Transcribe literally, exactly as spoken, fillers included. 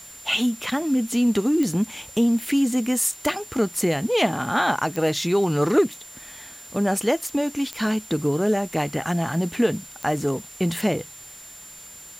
Hij kann mit zijn Drüsen een fiesige Stank produzieren. Ja, Aggression rügt. Und als Letztmöglichkeit, der Gorilla geht der Anna an ne Plünn, also in Fell.